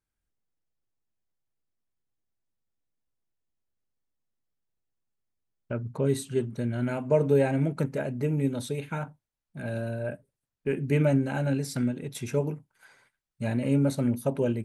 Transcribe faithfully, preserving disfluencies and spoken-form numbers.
طب كويس جدا. انا برضو يعني ممكن تقدم لي نصيحة؟ آه، بما ان انا لسه ما لقيتش شغل، يعني ايه مثلا الخطوة اللي